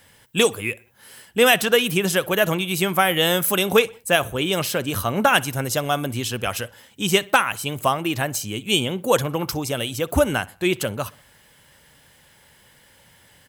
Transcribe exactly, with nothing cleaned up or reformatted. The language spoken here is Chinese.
六个月。另外值得一提的是，国家统计局新闻发言人傅凌辉在回应涉及恒大集团的相关问题时表示，一些大型房地产企业运营过程中出现了一些困难，对于整个